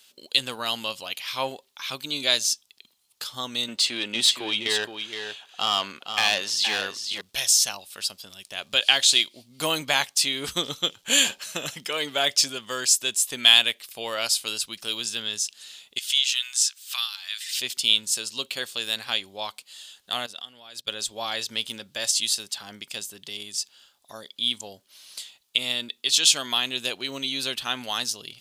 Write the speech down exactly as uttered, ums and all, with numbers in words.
in the realm of like how how can you guys come into a new school year, new school year um, um, as your as your best self or something like that. But actually, going back to going back to the verse that's thematic for us for this weekly wisdom is Ephesians five fifteen says, "Look carefully then how you walk, not as unwise but as wise, making the best use of the time because the days are evil." And it's just a reminder that we want to use our time wisely.